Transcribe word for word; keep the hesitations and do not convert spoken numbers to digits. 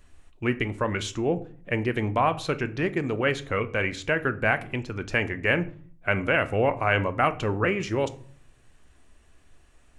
leaping from his stool and giving Bob such a dig in the waistcoat that he staggered back into the tank again. "And therefore I am about to raise your